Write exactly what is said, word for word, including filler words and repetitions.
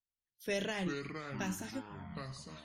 Ferrari, Ferrari pasaje, pasaje